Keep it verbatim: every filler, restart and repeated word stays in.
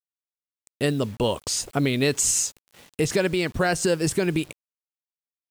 in the books. I mean, it's it's going to be impressive. It's going to be